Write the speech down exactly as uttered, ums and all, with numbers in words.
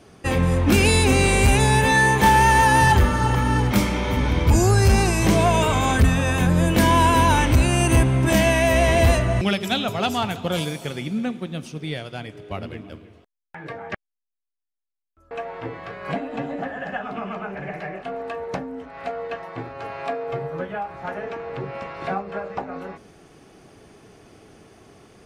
உங்களுக்கு நல்ல வளமான குரல் இருக்கிறது, இன்னும் கொஞ்சம் ஸ்ருதியை அவதானித்து பாட வேண்டும்.